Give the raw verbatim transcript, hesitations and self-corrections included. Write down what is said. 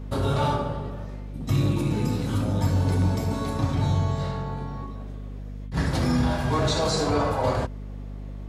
Bonne chance,